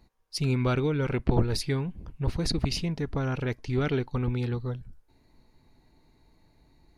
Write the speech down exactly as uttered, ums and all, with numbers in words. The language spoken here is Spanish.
Sin embargo, la repoblación no fue suficiente para reactivar la economía local.